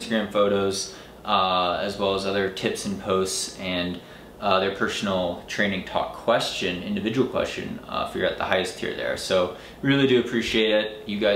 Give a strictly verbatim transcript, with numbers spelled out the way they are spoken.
Instagram photos, uh, as well as other tips and posts, and uh, their personal training talk question, individual question, uh, if you're at the highest tier there. So really do appreciate it. You guys